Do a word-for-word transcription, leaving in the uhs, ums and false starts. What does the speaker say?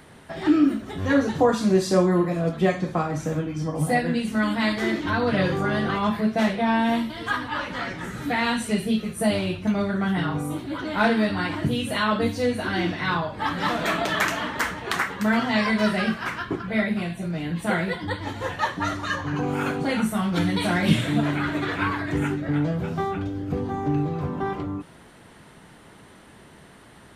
There was a portion of this show we were going to objectify seventies Merle Haggard. seventies Merle Haggard. I would have run off with that guy fast as he could say, come over to my house. I would have been like, peace out, bitches, I am out. Merle Haggard was a very handsome man. Sorry. Play the song, women, sorry.